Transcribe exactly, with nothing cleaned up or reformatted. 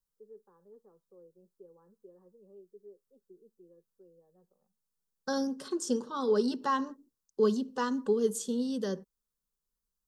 就是把那个小说已经写完结了，还是你可以就是一集一集的追的那种？嗯，看情况，我一般我一般不会轻易的